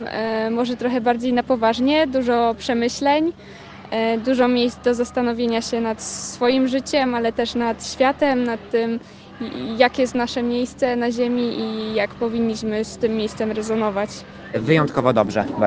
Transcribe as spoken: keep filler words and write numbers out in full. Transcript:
E, może trochę bardziej na poważnie, dużo przemyśleń, e, dużo miejsc do zastanowienia się nad swoim życiem, ale też nad światem, nad tym, jakie jest nasze miejsce na ziemi i jak powinniśmy z tym miejscem rezonować. Wyjątkowo dobrze.